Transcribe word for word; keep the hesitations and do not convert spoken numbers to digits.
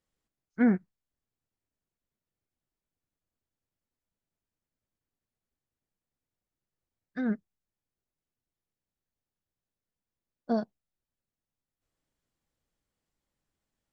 嗯嗯嗯